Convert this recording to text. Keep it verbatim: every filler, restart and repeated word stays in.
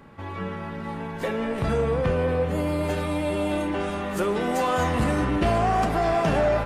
And hurting the one who never